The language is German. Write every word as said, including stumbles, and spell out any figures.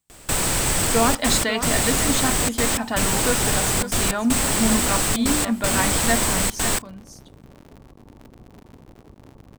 Dort erstellte er wissenschaftliche Kataloge für das Museum und Monographien im Bereich der Kunst.